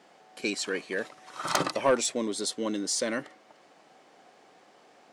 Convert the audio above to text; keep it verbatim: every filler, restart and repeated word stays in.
case right here. The hardest one was this one in the center.